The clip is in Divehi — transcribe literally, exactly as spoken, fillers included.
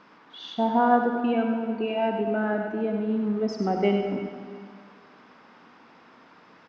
ޝަހާދު ކިޔަމުން ގެޔާ ދިމާއަށް ދިޔަ މީހުންވެސް މަދެއް ނޫން